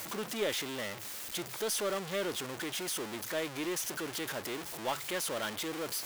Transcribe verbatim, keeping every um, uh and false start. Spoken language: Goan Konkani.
कृती आशिल्लें चित्तस्वरम हे रचणुकेची सोबीतकाय गिरेस्त करचे खातीर वाक्य स्वरांचेर रच